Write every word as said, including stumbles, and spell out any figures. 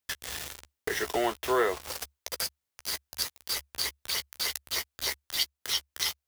as you're going through.